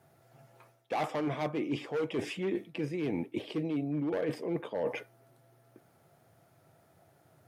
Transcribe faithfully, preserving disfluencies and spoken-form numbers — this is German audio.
Davon habe ich heute viel gesehen, ich kenne ihn nur als Unkraut.